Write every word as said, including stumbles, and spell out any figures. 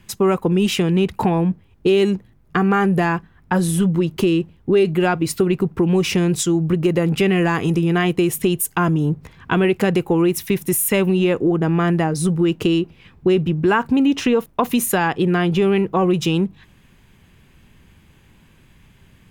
Diaspora Commission need come hail Amanda Azubuike, wey grab historical promotion to Brigadier General in the United States Army. America decorates fifty-seven-year-old Amanda Azubuike, wey be black military officer in Nigerian origin